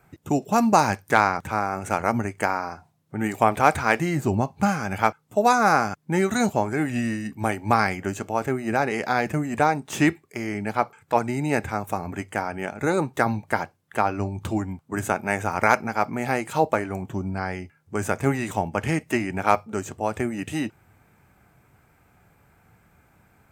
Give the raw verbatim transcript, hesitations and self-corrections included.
ถูกคว่ำบาตรจากทางสหรัฐอเมริกามันมีความท้าทายที่สูงมากๆนะครับเพราะว่าในเรื่องของเทคโนโลยีใหม่ๆโดยเฉพาะเทคโนโลยีด้าน เอ ไอ เทคโนโลยีด้านชิปเองนะครับตอนนี้เนี่ยทางฝั่งอเมริกาเนี่ยเริ่มจำกัดการลงทุนบริษัทในสหรัฐนะครับไม่ให้เข้าไปลงทุนในบริษัทเทคโนโลยีของประเทศจีนนะครับโดยเฉพาะเทคโนโลยีที่